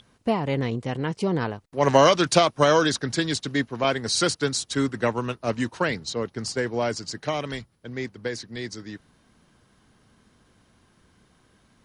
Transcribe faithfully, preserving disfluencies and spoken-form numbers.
pe arena internațională. One of our other top priorities continues to be providing assistance to the government of Ukraine so it can stabilize its economy and meet the basic needs of the